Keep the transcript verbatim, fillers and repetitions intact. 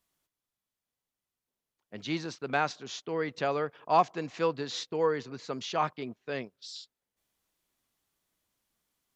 And Jesus, the master storyteller, often filled his stories with some shocking things.